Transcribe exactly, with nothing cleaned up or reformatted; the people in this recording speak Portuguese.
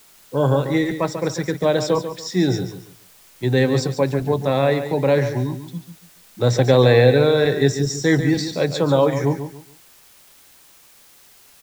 Uhum, e ele passa para a secretária só que precisa. E daí você pode botar e cobrar junto dessa galera esse serviço adicional junto